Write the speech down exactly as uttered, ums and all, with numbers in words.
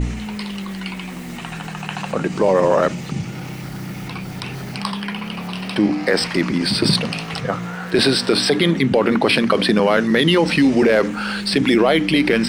or deploy our app to S A B system. Yeah, this is the second important question comes in. While many of you would have simply right click and